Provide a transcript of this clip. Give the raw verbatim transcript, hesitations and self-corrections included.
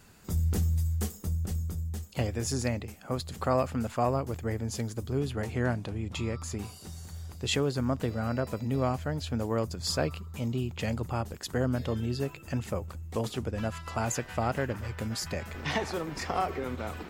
Hey, this is Andy, host of Crawl Out from the Fallout with Raven Sings the Blues right here on W G X Z. The show is a monthly roundup of new offerings from the worlds of psych, indie, jangle pop, experimental music, and folk, bolstered with enough classic fodder to make them stick. That's what I'm talking about.